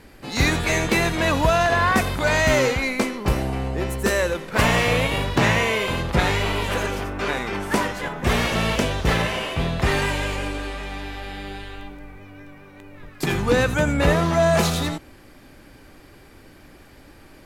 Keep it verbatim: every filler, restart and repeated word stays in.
You can give me what I crave instead of pain, pain, pain, such a pain, such a pain, pain, pain. To every mirror she